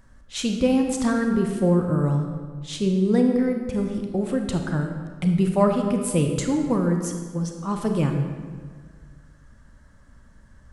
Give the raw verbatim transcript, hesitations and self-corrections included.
She danced on before Earl. She lingered till he overtook her, and before he could say two words, was off again.